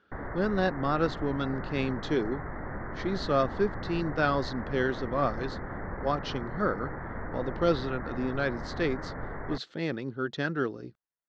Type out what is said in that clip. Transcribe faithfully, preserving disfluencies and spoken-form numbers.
When that modest woman came to, she saw fifteen thousand pairs of eyes watching her while the President of the United States was fanning her tenderly.